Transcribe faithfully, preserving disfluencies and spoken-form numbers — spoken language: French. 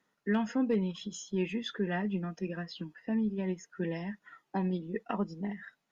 L'enfant bénéficiait jusque-là d'une intégration familiale et scolaire en milieu ordinaire.